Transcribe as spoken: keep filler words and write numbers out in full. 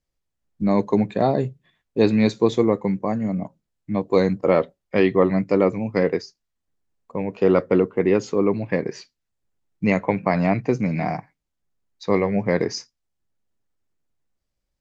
No como que, ay, es mi esposo, lo acompaño, no, no puede entrar. E igualmente las mujeres, como que la peluquería es solo mujeres, ni acompañantes ni nada, solo mujeres.